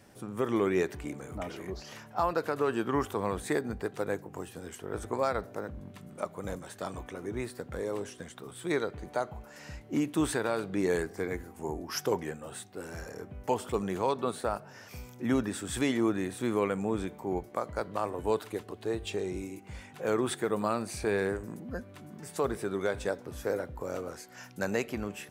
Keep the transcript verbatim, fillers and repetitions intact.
Vrlo rijetki imaju klijenti. A onda kad dođe društvo, malo sjednete pa neko počne nešto razgovarati, pa ako nema stalnog klavirista, pa još nešto osvirati i tako. I tu se razbije nekakvo uštogljenost poslovnih odnosa. Ljudi su svi ljudi, svi vole muziku, pa kad malo vodke poteče i ruske romanse, stvori se drugačija atmosfera koja vas na neki